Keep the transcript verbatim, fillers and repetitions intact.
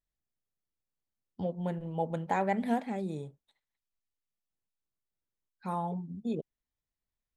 Một mình một mình tao gánh hết hay gì? Không, cái gì?